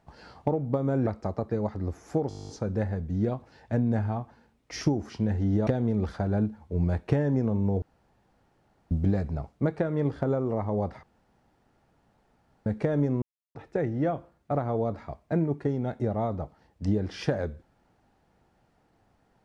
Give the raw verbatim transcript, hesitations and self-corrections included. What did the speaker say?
ربما تعطات لها واحد الفرصه ذهبيه انها تشوف شنو هي كامن الخلل ومكامن النقص بلادنا. مكامن الخلل راها واضحه، مكامن حتى هي راها واضحه، انه كاينه اراده ديال الشعب